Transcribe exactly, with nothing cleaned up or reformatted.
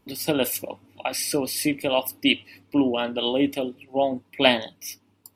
the telescope, I saw a circle of deep blue and a little round planet.